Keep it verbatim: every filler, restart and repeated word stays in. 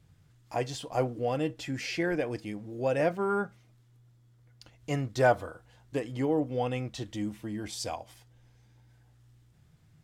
I just, I wanted to share that with you. Whatever endeavor that you're wanting to do for yourself,